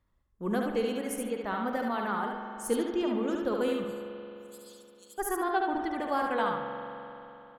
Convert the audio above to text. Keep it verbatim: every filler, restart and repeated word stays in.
உணவு டெலிவரி செய்ய தாமதமானால் செலுத்திய முழு தொகையும் இலவசமாக கொடுத்து விடுவார்களாம்.